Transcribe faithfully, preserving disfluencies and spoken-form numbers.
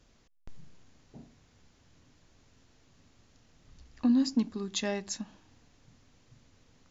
у нас не получается